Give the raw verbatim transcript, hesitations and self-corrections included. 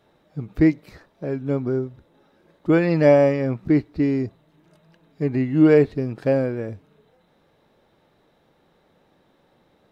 and pick at number twenty-nine and fifty in the U S and Canada.